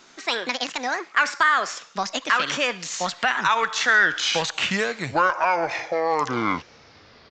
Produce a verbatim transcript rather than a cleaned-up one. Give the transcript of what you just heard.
Når vi elsker noget. Our spouse. Vores ægtefælle. Our kids. Vores børn. Our church. Vores kirke. Where our heart is.